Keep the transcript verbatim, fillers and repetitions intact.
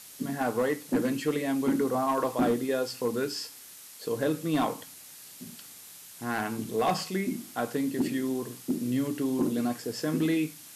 may have, right? Eventually I'm going to run out of ideas for this, so help me out. And lastly, I think if you're new to Linux assembly,